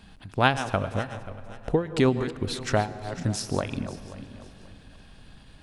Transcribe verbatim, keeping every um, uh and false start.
At last, however, poor Gilbert was trapped and slain.